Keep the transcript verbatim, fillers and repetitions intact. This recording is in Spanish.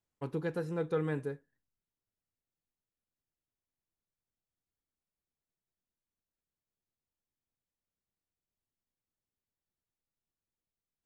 ¿O tú qué estás haciendo actualmente?